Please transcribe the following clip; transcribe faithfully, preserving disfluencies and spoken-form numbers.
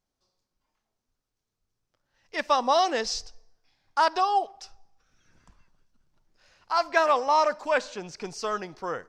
If I'm honest, I don't. I've got a lot of questions concerning prayer.